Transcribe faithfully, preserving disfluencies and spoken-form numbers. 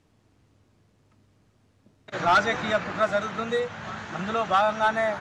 రాజకీయ కుట్ర జరుగుతుంది. అందులో భాగంగానే